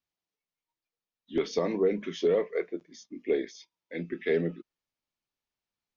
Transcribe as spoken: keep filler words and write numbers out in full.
Your son went to serve at a distant place, and became a